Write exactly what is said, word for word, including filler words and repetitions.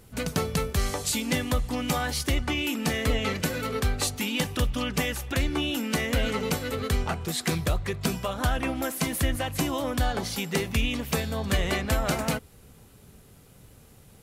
Cine mă cunoaște bine știe totul despre mine. Atunci când beau cât un pahar, eu mă simt senzațional și devin fenomenal.